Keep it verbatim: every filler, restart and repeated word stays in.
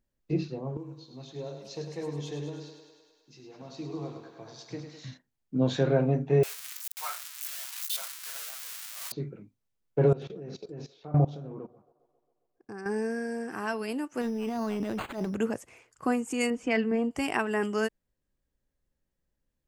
Sí, se llama Brujas, es una ciudad cerca de Bruselas y se llama así Brujas. Lo que pasa es que no sé realmente cuál, o sea, porque la habrán denominado así, pero, pero es, es, es famosa en Europa. Ah, ah, bueno, pues mira, voy a ir a visitar Brujas. Coincidencialmente, hablando